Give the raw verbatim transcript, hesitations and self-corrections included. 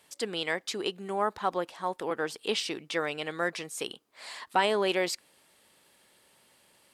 misdemeanor to ignore public health orders issued during an emergency. Violators